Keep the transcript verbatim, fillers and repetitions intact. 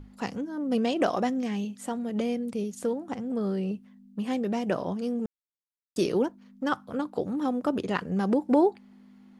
khoảng ờ, mười mấy độ ban ngày, xong rồi đêm thì xuống khoảng mười, mười hai, mười ba độ, nhưng mà chịu lắm. Nó nó cũng không có bị lạnh mà buốt buốt.